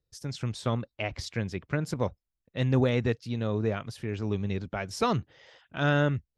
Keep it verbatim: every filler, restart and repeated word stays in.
distance from some extrinsic principle in the way that, you know, the atmosphere is illuminated by the sun. Um,